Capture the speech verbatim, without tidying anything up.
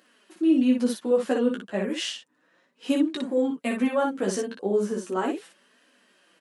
Let me leave this poor fellow to perish, him to whom everyone present owes his life.